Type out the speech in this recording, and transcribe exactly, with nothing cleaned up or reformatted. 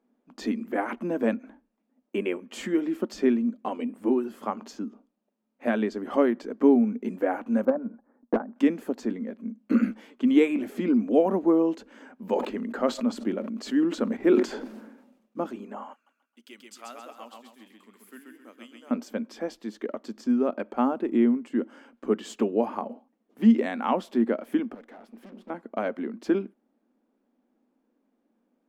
til en verden af vand. En eventyrlig fortælling om en våd fremtid. Her læser vi højt af bogen En verden af vand, der er en genfortælling af den geniale film Waterworld, hvor Kevin Costner spiller den tvivlsomme helt, marineren. Igennem tredive afsnit vil vi kunne følge marinerens fantastiske og til tider aparte eventyr på det store hav. Vi er en afstikker af filmpodcasten Filmsnak og er blevet til